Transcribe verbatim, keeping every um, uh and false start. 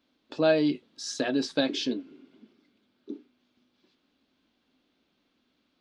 Play Satisfaction.